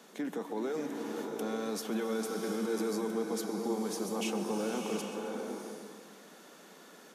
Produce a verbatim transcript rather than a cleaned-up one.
Кілька хвилин, сподіваюся, на підведе зв'язок, ми поспілкуємося з нашим колегою.